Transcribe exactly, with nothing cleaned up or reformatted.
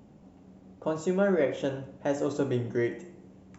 consumer reaction has also been great